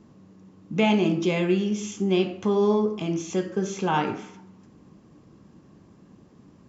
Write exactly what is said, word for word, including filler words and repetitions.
Ben and Jerry's Snapple and Circles Life